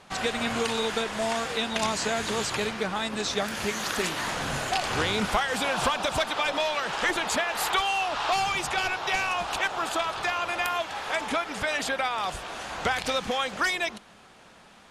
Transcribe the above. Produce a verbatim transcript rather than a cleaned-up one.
Getting into it a little bit more in Los Angeles, getting behind this young Kings team. Green fires it in front, deflected by Moeller. Here's a chance, Stoll. Oh, he's got him down. Kiprusoff down and out, and couldn't finish it off. Back to the point, Green again.